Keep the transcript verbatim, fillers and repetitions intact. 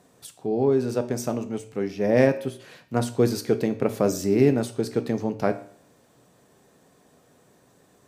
as coisas, a pensar nos meus projetos, nas coisas que eu tenho para fazer, nas coisas que eu tenho vontade